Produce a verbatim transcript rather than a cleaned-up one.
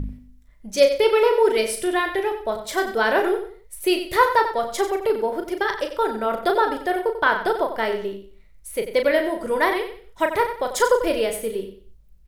ଯେତେବେଳେ ମୁଁ ରେଷ୍ଟୁରାଣ୍ଟର ପଛ ଦ୍ୱାରରୁ ସିଧା ତା' ପଛପଟେ ବହୁଥିବା ଏକ ନର୍ଦ୍ଦମା ଭିତରକୁ ପାଦ ପକାଇଲି, ସେତେବେଳେ ମୁଁ ଘୃଣାରେ ହଠାତ୍ ପଛକୁ ଫେରିଆସିଲି।